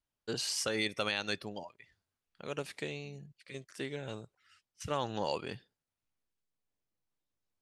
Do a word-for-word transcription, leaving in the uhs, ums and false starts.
sair também à noite um hobby. Agora fiquei, fiquei intrigado. Será um hobby?